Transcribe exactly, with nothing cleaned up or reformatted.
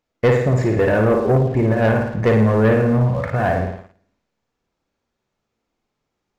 Es considerado un pilar del moderno raï.